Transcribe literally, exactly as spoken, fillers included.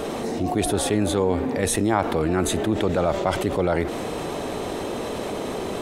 In questo senso è segnato innanzitutto dalla particolarità